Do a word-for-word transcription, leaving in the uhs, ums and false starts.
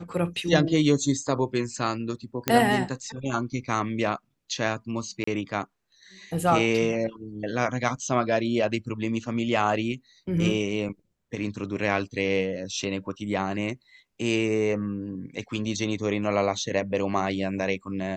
ancora Sì, più... anche io ci stavo pensando, tipo che Eh, l'ambientazione anche cambia, cioè atmosferica, esatto. che la ragazza magari ha dei problemi familiari Mhm. e per introdurre altre scene quotidiane e, mm, e quindi i genitori non la lascerebbero mai andare con